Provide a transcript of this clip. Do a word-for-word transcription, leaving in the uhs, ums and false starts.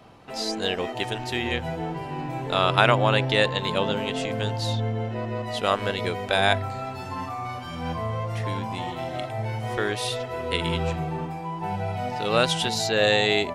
then it'll give them to you. Uh, I don't want to get any Elden Ring achievements, so I'm going to go back to the first page. So let's just say